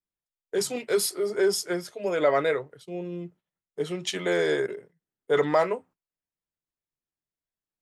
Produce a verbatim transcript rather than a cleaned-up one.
Es un es es es es como del habanero, es un es un chile hermano.